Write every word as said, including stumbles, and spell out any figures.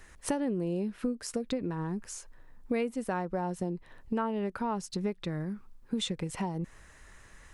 Suddenly, Fuchs looked at Max, raised his eyebrows, and nodded across to Victor, who shook his head.